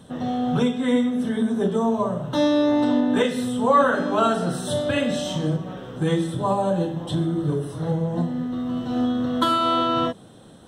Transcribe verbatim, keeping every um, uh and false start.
Blinking through the door, they swore it was a spaceship. They swatted to the floor.